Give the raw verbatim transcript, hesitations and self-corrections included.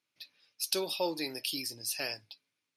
still holding the keys in his hand.